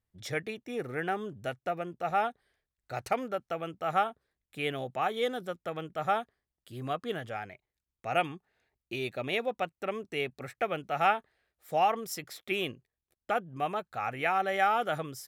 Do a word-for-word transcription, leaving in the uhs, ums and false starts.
झटिति ऋणं दत्तवन्तः कथं दत्तवन्तः केनोपायेन दत्तवन्तः किमपि न जाने परम् एकमेव पत्रं ते पृष्टवन्तः फार्म् सिक्स्टीन् तद् मम कार्यालयादहं